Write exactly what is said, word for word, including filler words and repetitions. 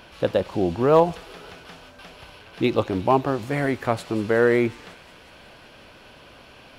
Got that cool grill. Neat looking bumper, very custom, very